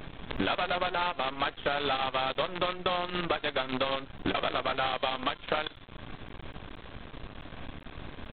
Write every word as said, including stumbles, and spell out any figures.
Lava lava lava, matcha lava, don don don, bajagandon. Lava lava lava, matcha.